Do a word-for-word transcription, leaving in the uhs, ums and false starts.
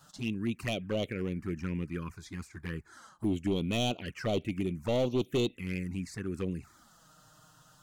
teen recap bracket. I ran into a gentleman at the office yesterday who was doing that. I tried to get involved with it, and he said it was only